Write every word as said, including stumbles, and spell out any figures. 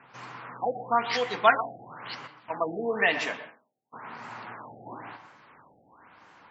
I transport the bike on my new invention.